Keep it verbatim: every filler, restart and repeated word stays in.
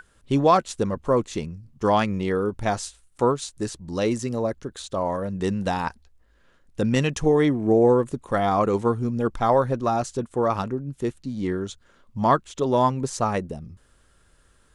He watched them approaching, drawing nearer past first this blazing electric star and then that. The minatory roar of the crowd, over whom their power had lasted for a hundred and fifty years, marched along beside them.